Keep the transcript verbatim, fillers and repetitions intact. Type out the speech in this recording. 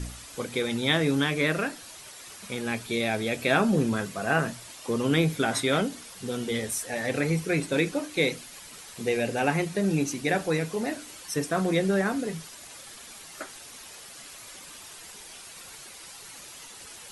porque venía de una guerra en la que había quedado muy mal parada, con una inflación donde hay registros históricos que de verdad la gente ni siquiera podía comer, se estaba muriendo de hambre.